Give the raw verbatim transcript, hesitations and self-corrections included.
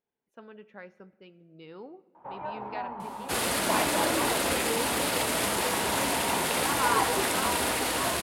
someone to try something new. Maybe you've got a picky